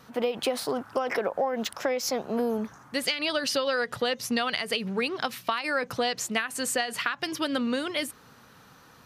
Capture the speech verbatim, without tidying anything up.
but it just looked like an orange crescent moon. This annular solar eclipse, known as a ring of fire eclipse, NASA says happens when the moon is